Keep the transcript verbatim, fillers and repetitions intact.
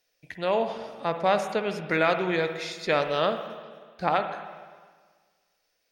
Krzyknął, a pastor zbladł jak ściana. Tak?